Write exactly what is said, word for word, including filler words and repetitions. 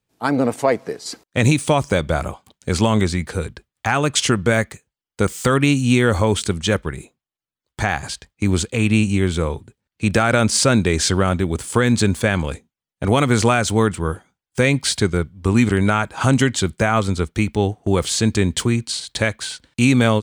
I'm going to fight this. And he fought that battle as long as he could. Alex Trebek, the thirty-year host of Jeopardy, passed. He was eighty years old. He died on Sunday surrounded with friends and family. And one of his last words were, "Thanks to the, believe it or not, hundreds of thousands of people who have sent in tweets, texts, emails,